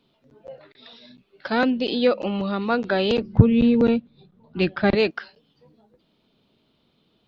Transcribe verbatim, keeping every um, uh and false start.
kandi iyo umuhamagaye kuri we reka reka